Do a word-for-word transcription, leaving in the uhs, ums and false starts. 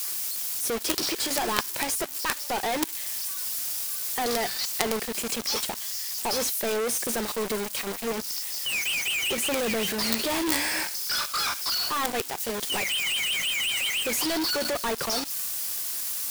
So take pictures like that, press the back button, and, uh, and then quickly take a picture. That was fails because I'm holding the camera. Hang on. It's a little over again. Ah, wait, that failed. Right. This little icon.